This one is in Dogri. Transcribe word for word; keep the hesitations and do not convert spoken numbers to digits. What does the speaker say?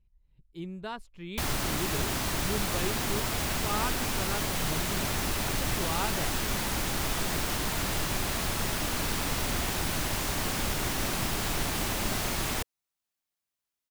इं'दा स्ट्रीट फूड मुंबई च खास सनां-सरबंधी ते सोआद ऐ।